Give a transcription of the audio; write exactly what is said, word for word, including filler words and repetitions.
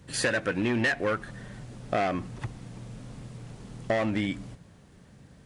set up a new network um, on the